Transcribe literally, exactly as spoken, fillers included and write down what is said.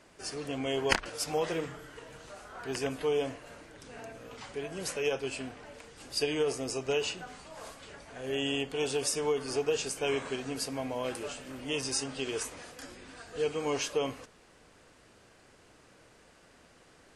Сегодня мы его смотрим, презентуем. Перед ним стоят очень серьезные задачи. И прежде всего эти задачи ставит перед ним сама молодежь. Ей здесь интересно. Я думаю, что